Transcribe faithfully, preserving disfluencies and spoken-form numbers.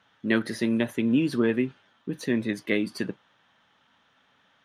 Noticing nothing newsworthy, returned his gaze to the